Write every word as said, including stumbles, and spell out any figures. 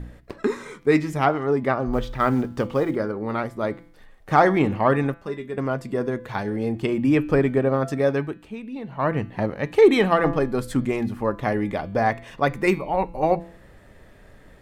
they just haven't really gotten much time to, to play together. When I like Kyrie and Harden have played a good amount together. Kyrie and K D have played a good amount together. But K D and Harden haven't. K D and Harden played those two games before Kyrie got back. Like they've all all